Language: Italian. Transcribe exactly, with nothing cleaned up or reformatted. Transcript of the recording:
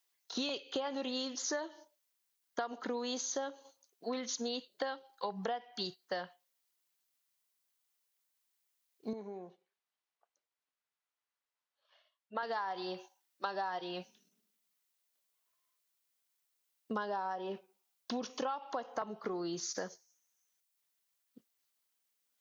Keanu Reeves, Tom Cruise, Will Smith o Brad Pitt? Mhm. Magari, magari, magari. Purtroppo è Tom Cruise.